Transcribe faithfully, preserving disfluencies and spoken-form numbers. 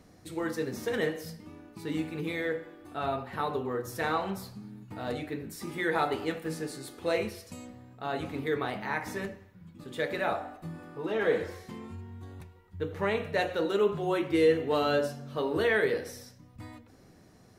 These words in a sentence so you can hear um, how the word sounds. Uh, you can see, hear how the emphasis is placed. Uh, you can hear my accent. So check it out. Hilarious. The prank that the little boy did was hilarious.